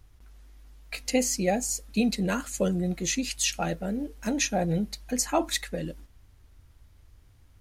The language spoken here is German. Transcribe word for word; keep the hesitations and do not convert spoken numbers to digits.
Ktesias diente nachfolgenden Geschichtsschreibern anscheinend als Hauptquelle.